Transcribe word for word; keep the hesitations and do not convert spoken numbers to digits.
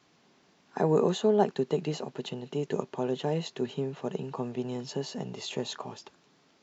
I would also like to take this opportunity to apologise to him for the inconveniences and distress caused